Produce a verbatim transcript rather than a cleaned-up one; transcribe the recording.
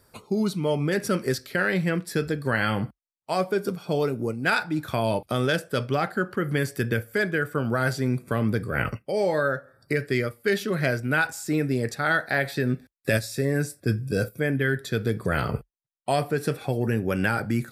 whose momentum is carrying him to the ground. Offensive holding will not be called unless the blocker prevents the defender from rising from the ground, or if the official has not seen the entire action that sends the defender to the ground. Offensive holding will not be